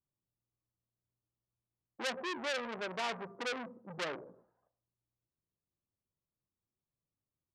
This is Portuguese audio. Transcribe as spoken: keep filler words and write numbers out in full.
E aqui veio, na verdade, três ideias.